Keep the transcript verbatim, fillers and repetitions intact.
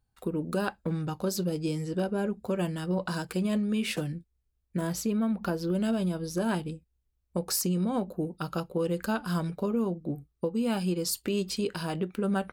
kuruga omu bakozi bagyenzi be abarikukora nabo aha Kenyan Mission nasiima omukazi we n'abanyabuzaare. Okusiima oku akakworeka aha mukoro ogu obu yahiire speech aha Diplomat